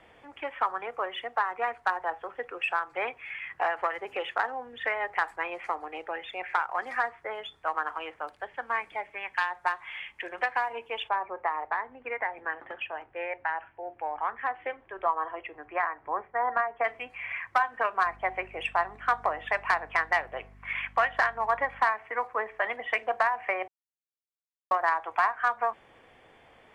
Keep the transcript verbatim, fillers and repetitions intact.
که سامانه بارشی بعدی از بعد از ظهر دوشنبه وارد کشورمون میشه. تقریبا یه سامانه بارشی فعالی هستش. دامنه‌های قسمت مرکزی غرب و جنوب غرب کشور رو در بر میگیره. در این مناطق شاهد برف و باران هستیم. دو دامنه‌های جنوبی البرز مرکزی و همینطور مرکز کشورمون هم بارش پراکنده رو داریم. بارش در نقاط سرسیر و کوهستانی به شکل برف با رعد و برق همراه